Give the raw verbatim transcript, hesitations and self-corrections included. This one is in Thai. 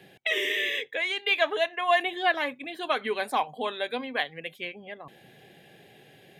ก็ยินดีกับเพื่อนด้วยนี่คืออะไรนี่คือแบบอยู่กันสองคนแล้วก็มีแหวนอยู่ในเค้กอย่างเงี้ยเหรอ